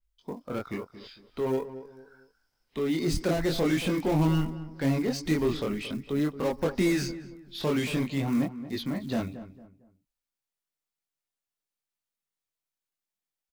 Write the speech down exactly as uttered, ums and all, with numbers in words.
उसको रख लो। तो तो ये इस तरह के सॉल्यूशन को हम कहेंगे स्टेबल सॉल्यूशन। तो ये प्रॉपर्टीज सॉल्यूशन की हमने इसमें जानी।